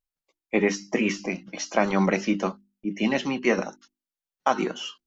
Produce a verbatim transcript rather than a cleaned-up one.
Eres triste, extraño hombrecito, y tienes mi piedad. Adiós.